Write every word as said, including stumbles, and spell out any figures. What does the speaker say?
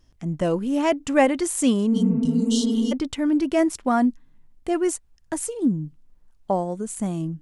and though he had dreaded a scene, she had determined against one, there was a scene all the same.